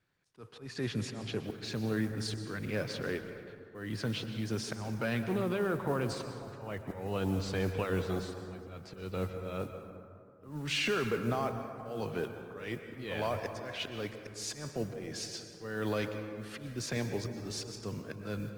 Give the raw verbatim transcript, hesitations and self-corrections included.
The PlayStation sound chip works similarly to the Super N E S, right? Where you essentially use a sound bank. Well, no, they recorded stuff for like Roland samplers and stuff like that too, though, for that. Sure, but not all of it, right? Yeah. A lot. It's actually like it's sample based, where like you feed the samples into the system, and then